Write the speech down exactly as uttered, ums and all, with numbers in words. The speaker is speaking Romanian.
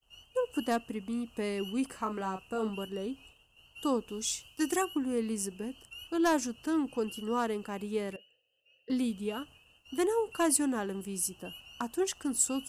nu putea primi pe Wickham la Pemberley. Totuși, de dragul lui Elizabeth, îl ajută în continuare în carieră. Lydia venea ocazional în vizită, atunci când soțul